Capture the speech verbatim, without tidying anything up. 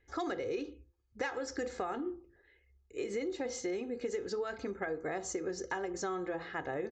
comedy. That was good fun. It's interesting because it was a work in progress. It was Alexandra Haddow.